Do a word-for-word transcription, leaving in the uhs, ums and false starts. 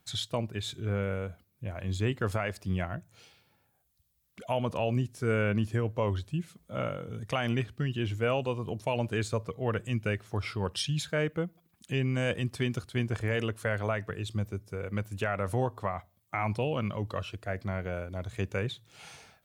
stand is uh, ja, in zeker vijftien jaar. Al met al niet, uh, niet heel positief. Uh, een klein lichtpuntje is wel dat het opvallend is dat de order intake voor short sea schepen in, uh, in twintig twintig redelijk vergelijkbaar is met het, uh, met het jaar daarvoor qua aantal. En ook als je kijkt naar, uh, naar de G T's.